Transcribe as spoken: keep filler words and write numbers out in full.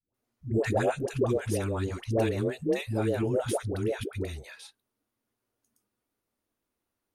De carácter comercial mayoritariamente, hay algunas factorías pequeñas.